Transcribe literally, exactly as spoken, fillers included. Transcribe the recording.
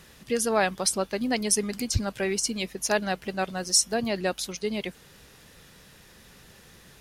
Призываем посла Танина незамедлительно провести неофициальное пленарное заседание для обсуждения реформ.